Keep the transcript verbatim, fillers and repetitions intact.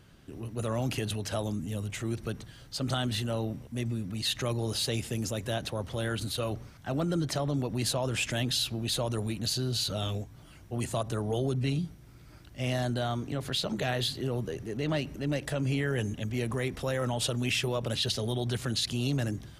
with our own kids, we'll tell them, you know, the truth, but sometimes, you know, maybe we struggle to say things like that to our players, and so I wanted them to tell them what we saw their strengths, what we saw their weaknesses, uh, what we thought their role would be. And um, you know, for some guys, you know, they, they might they might come here and, and be a great player, and all of a sudden we show up and it's just a little different scheme, and, and